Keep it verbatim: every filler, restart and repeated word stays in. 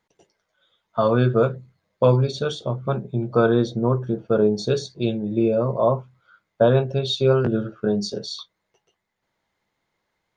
However, publishers often encourage note references in lieu of parenthetical references.